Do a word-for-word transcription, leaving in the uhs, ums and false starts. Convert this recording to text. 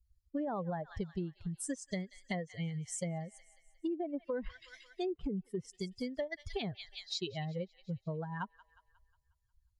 We all like to be consistent, as Annie says, even if we're inconsistent in the attempt, she added with a laugh.